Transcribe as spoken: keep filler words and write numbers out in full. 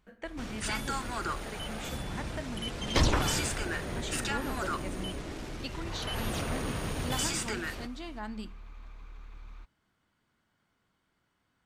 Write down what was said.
सत्तर मध्ये एकोणीसशे बहात्तर मध्ये एकोणीसशे ऐंशी मध्ये लहान संजय गांधी